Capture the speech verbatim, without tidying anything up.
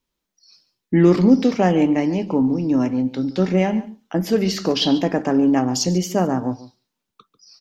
Lurmuturraren gaineko muinoaren tontorrean Antzorizko Santa Katalina baseliza dago.